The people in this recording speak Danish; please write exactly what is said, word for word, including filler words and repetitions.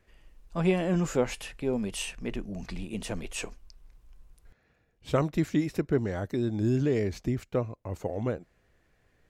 Og her er nu først GeoMet med det ugentlige intermezzo. Som de fleste bemærkede, nedlagde stifter og formand